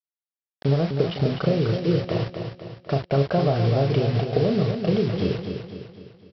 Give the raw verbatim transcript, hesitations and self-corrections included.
На восточном краю света, как толковали во время оно людей.